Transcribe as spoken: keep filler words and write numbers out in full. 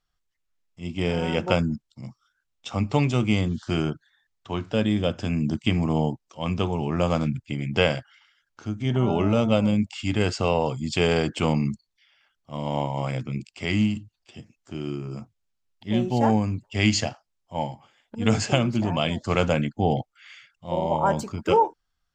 이게 아, 뭐, 약간 전통적인 그 돌다리 같은 느낌으로 언덕을 올라가는 느낌인데 그 길을 아, 올라가는 길에서 이제 좀 어 약간 게이 게- 그 게이샤? 일본 게이샤 어 이런 음, 사람들도 게이샤. 많이 돌아다니고 어, 어 그니까 아직도?